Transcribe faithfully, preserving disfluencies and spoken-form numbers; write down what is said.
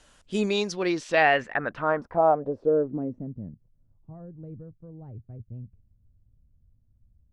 He means what he says, and the time's come to serve my sentence. Hard labor for life, I think.